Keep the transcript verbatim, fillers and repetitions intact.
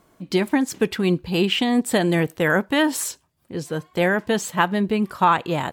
difference between patients and their therapists is the therapists haven't been caught yet.